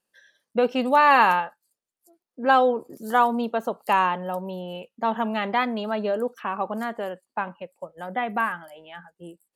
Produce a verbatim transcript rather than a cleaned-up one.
เบลคิดว่าเราเรามีประสบการณ์เรามีเราทำงานด้านนี้มาเยอะลูกค้าเขาก็น่าจะฟังเหตุผลเราได้บ้างอะไรอย่างเงี้ยค่ะพี่